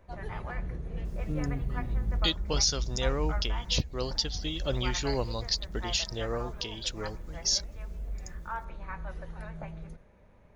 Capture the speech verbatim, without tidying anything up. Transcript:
It was of narrow gauge, relatively unusual amongst British narrow gauge railways.